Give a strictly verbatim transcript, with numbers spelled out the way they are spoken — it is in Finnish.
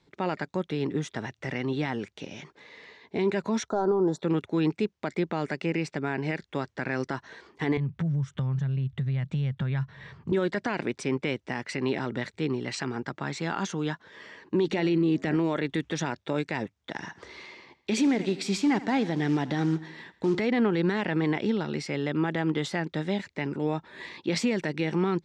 palata kotiin ystävättären jälkeen. Enkä koskaan onnistunut kuin tippa tipalta kiristämään herttuattarelta hänen puvustoonsa liittyviä tietoja, joita tarvitsin teettääkseni Albertinille samantapaisia asuja, mikäli niitä nuori tyttö saattoi käyttää. Esimerkiksi sinä päivänä, madame, kun teidän oli määrä mennä illalliselle Madame de Saint-Verten luo ja sieltä Guermantes